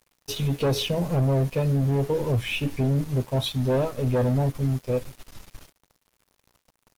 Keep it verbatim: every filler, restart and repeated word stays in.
La classification American Bureau of Shipping le considère également comme tel.